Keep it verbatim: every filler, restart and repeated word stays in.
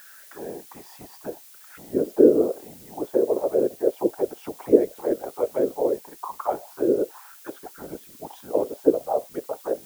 de sidste fire steder i U S A, hvor der har været de her såkaldte suppleringsvalg, altså et valg, hvor et kongressæde skal fyldes i utid, også selvom der er midtvejsvalg